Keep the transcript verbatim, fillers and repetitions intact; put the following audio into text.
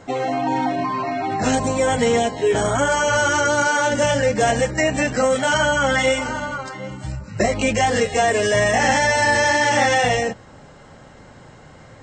खादियां ने आकड़ा गल गल ते दिखाना है बैठी गल कर ले।